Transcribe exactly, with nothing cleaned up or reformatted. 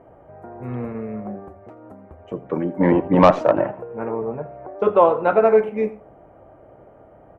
うん、ちょっと 見, 見, 見ましたね。なるほどね。ちょっとなかなか聞き